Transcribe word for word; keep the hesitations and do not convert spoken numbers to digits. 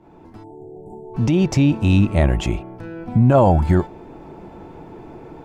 D T E Energy. Know your